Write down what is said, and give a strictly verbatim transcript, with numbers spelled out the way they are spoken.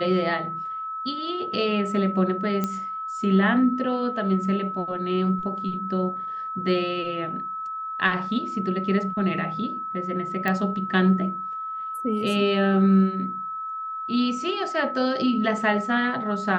ideal. Y eh, se le pone pues cilantro, también se le pone un poquito de ají, si tú le quieres poner ají, pues en este caso picante. Sí, sí. Em, y sí, o sea, todo, y la salsa rosada.